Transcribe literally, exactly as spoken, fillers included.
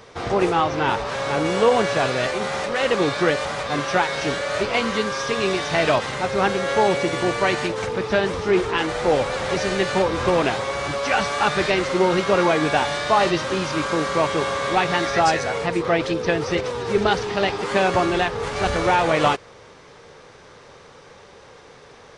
forty miles an hour. Now launch out of there, incredible grip and traction. The engine singing its head off, up to one hundred forty before braking for turns three and four. This is an important corner. Just up against the wall, he got away with that. Five is easily full throttle. Right hand side, heavy braking, turn six. You must collect the curb on the left. It's like a railway line.